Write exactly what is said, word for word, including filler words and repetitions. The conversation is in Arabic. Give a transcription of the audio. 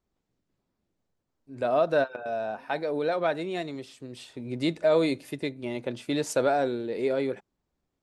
ده اه ده حاجة. ولا وبعدين يعني مش مش جديد قوي، في تك- يعني كانش فيه لسه بقى ال إيه آي